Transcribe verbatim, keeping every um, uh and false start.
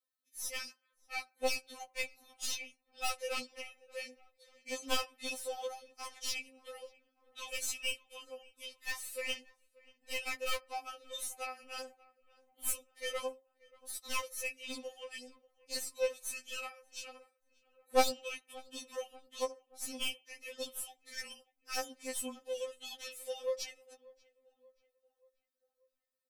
Si ha quattro beccucci lateralmente e un ampio foro al centro dove si mettono il caffè nella grappa vallostana, zucchero, scorze di limone e scorze di arancia. Quando è tutto pronto si mette dello zucchero anche sul bordo del foro centrale.